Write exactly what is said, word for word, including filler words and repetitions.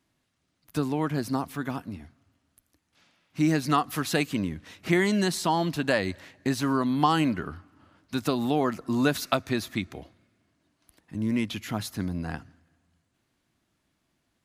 The Lord has not forgotten you. He has not forsaken you. Hearing this psalm today is a reminder that the Lord lifts up his people. And you need to trust him in that.